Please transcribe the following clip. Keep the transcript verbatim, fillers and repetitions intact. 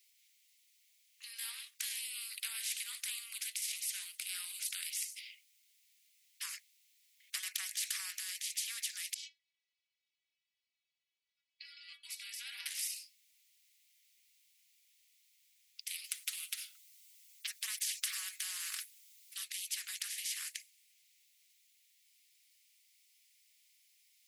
Não tem... Eu acho que não tem muita distinção, que é os dois. Tá. Ela é praticada de dia ou de noite? Hum, os dois horários. O tempo todo. É praticada no ambiente aberto ou fechado?